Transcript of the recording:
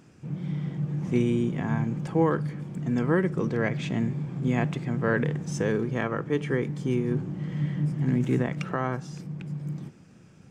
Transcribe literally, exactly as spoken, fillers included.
the um, torque in the vertical direction, you have to convert it. So we have our pitch rate Q, and we do that cross